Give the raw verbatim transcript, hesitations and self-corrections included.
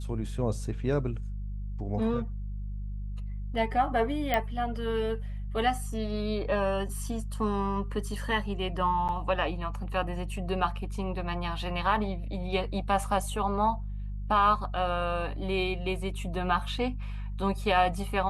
solution assez fiable pour mon frère. Mmh. D'accord, bah oui, il y a plein de... Voilà, si, euh, si ton petit frère, il est dans... Voilà, il est en train de faire des études de marketing de manière générale, il, il, il passera sûrement par euh, les, les études de marché. Donc, il y a différents